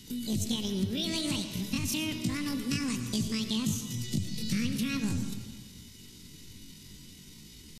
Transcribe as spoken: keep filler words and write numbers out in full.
It's getting really late. Professor Ronald Mallet is my guess. Time travel.